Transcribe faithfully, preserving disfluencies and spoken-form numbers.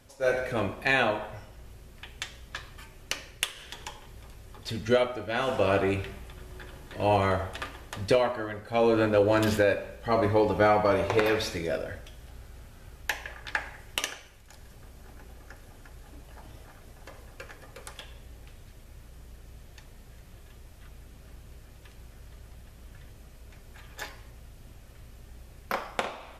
that come out to drop the valve body are darker in color than the ones that probably hold the valve body halves together.